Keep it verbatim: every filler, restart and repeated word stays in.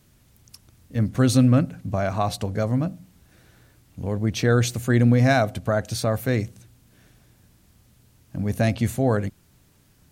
imprisonment by a hostile government. Lord, we cherish the freedom we have to practice our faith, and we thank you for it.